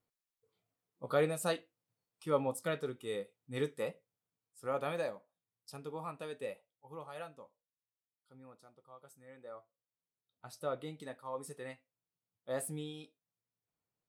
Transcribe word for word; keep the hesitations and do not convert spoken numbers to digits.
おかえりなさい。今日はもう疲れとるけ、寝るって？それはダメだよ。ちゃんとご飯食べて、お風呂入らんと。髪もちゃんと乾かして寝るんだよ。明日は元気な顔を見せてね。おやすみ。